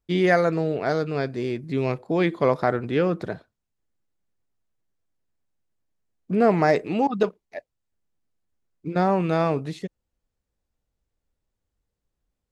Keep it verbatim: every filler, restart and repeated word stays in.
E ela não, ela não é de, de uma cor e colocaram de outra? Não, mas muda. Não, não, deixa.